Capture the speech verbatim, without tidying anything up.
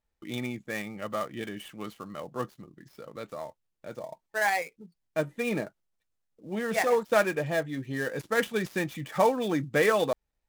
anything about Yiddish was from Mel Brooks movies. So that's all. That's all. Right. Athena, we're yeah. so excited to have you here, especially since you totally bailed